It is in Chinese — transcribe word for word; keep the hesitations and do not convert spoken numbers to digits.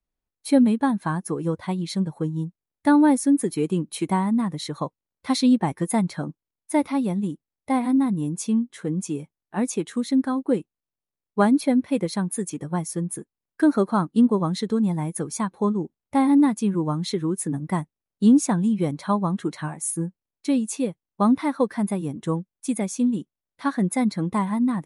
却没办法左右他一生的婚姻。当外孙子决定娶戴安娜的时候，他是一百个赞成。在他眼里，戴安娜年轻纯洁，而且出身高贵，完全配得上自己的外孙子。更何况英国王室多年来走下坡路，戴安娜进入王室如此能干，影响力远超王储查尔斯。这一切王太后看在眼中，记在心里。她很赞成戴安娜的